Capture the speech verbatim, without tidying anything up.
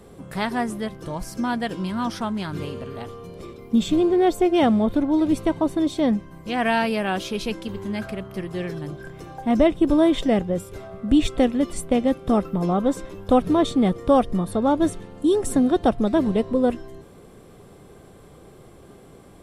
Қағаздыр, тосмадыр, меңа ошамыян дейбірлер. Нишигинде нәрсеге мотор болуп истеп калсын ишин? Яра, яра, шешек кибитине кирип түрдүрүрмүн. Ә бәлки булай эшләрбез. Биш төрле тистәге тартмалабыз, тартма эченә тартма салабыз, иң соңгы тартмада бүләк булыр.